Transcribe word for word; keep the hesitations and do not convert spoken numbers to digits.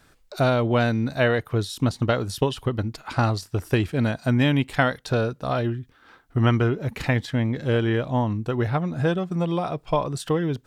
uh, when Eric was messing about with the sports equipment, has the thief in it. And the only character that I remember encountering earlier on that we haven't heard of in the latter part of the story was